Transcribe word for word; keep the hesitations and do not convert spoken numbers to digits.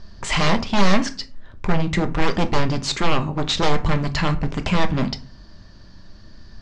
hat?" he asked, pointing to a brightly banded straw which lay upon the top of the cabinet.